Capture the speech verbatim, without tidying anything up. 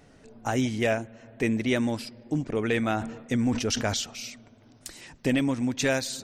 Ahí ya tendríamos un problema en muchos casos. Tenemos muchas